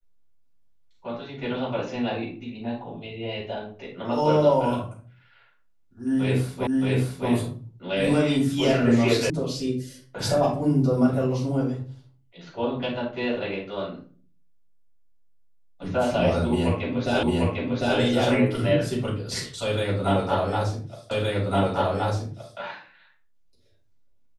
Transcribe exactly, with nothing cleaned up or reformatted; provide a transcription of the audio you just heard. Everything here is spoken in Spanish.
¿Cuántos infiernos aparecen en la Di- Divina Comedia de Dante? No me acuerdo, pero Oh, fue, lif- fue, fue, lif- fue vamos, nueve. nueve Pusiste infiernos. siete. Esto sí, estaba a punto de marcar los nueve. Escoge un cantante de reggaetón. Esta la Uf, sabes madre tú mía. porque pues tú, Dale, porque pues tú Daddy eres Yankee. reggaetonero. Sí, porque so- soy Ah, reggaetonero de toda ah, la vida, ah, sí. Soy ah, reggaetonero de toda la ah, vida, ah, sí. ah.